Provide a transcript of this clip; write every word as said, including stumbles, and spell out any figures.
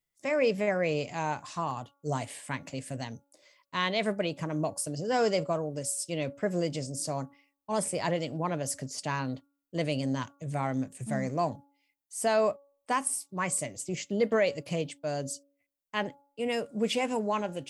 very, very uh, hard life, frankly, for them. And everybody kind of mocks them and says, oh, they've got all this, you know, privileges and so on. Honestly, I don't think one of us could stand living in that environment for very mm. long. So that's my sense. You should liberate the caged birds. And, you know, whichever one of the